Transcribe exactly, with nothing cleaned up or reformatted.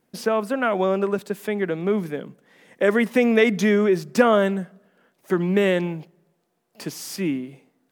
themselves, they're not willing to lift a finger to move them. Everything they do is done for men to see.